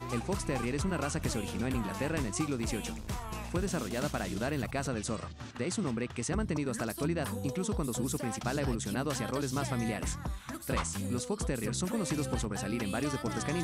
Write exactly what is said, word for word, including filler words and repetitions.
El Fox Terrier es una raza que se originó en Inglaterra en el siglo dieciocho. Fue desarrollada para ayudar en la caza del zorro. De ahí su nombre, que se ha mantenido hasta la actualidad, incluso cuando su uso principal ha evolucionado hacia roles más familiares. tres. Los Fox Terriers son conocidos por sobresalir en varios deportes caninos.